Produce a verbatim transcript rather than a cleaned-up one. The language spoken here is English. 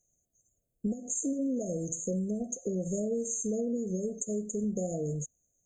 Maximum load for not or very slowly rotating bearings.